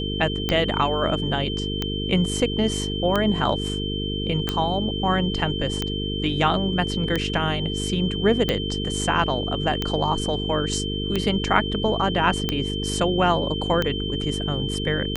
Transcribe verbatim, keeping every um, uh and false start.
at the dead hour of night, in sickness or in health, in calm or in tempest, the young Metzengerstein seemed riveted to the saddle of that colossal horse whose intractable audacities so well accorded with his own spirit.